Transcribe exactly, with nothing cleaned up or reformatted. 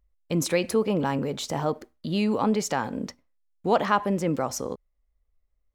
in straight-talking language to help you understand what happens in Brussels